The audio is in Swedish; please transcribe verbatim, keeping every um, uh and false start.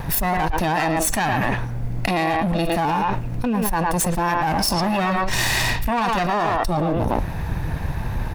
för att jag älskar eh, olika fantasyvärldar. Så jag, från att jag var tolv